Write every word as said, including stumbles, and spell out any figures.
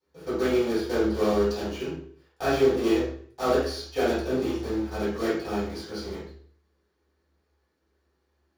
for bringing this film to our attention. As you'll hear, Alex, Janet and Ethan had a great time discussing it.